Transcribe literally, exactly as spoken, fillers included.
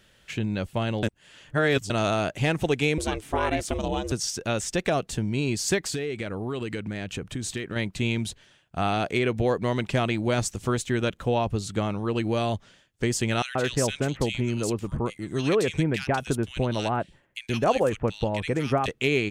Finals. Harry, it's a handful of games on Friday. Some of the ones that uh, stick out to me. six A got a really good matchup. Two state-ranked teams. Uh, Ada Borup, Norman County West. The first year that co-op has gone really well, facing an Otter Tail Central team that was a, really a team that got to this point a lot in double A football, getting dropped to A.